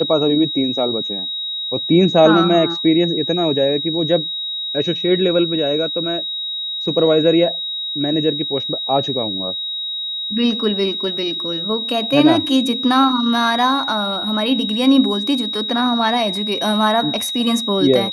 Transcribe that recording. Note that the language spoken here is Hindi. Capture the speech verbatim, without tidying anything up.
पास अभी भी तीन साल बचे हैं, और तीन साल में हाँ मैं हाँ। एक्सपीरियंस इतना हो जाएगा कि वो जब एसोसिएट लेवल पे जाएगा तो मैं सुपरवाइजर या मैनेजर की पोस्ट पे आ चुका हूँ। बिल्कुल बिल्कुल बिल्कुल, वो कहते है हैं ना ना। कि जितना हमारा अ, हमारी डिग्रियां नहीं बोलती, जितना उतना हमारा एजुके हमारा एक्सपीरियंस बोलता ये है।